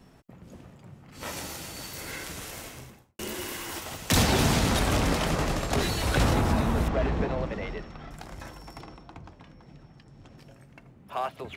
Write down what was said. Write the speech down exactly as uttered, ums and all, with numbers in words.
Threat has been eliminated. Hostiles